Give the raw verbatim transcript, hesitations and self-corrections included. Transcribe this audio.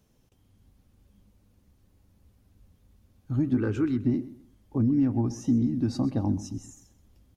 Rue de la Jolie Baie au numéro six mille deux cent quarante-six